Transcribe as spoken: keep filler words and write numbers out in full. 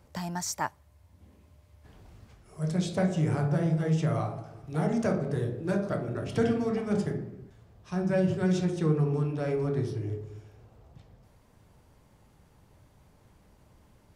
訴えました。私たち犯罪被害者はなりたくてなったのは一人もおりません。犯罪被害者庁の問題もですね、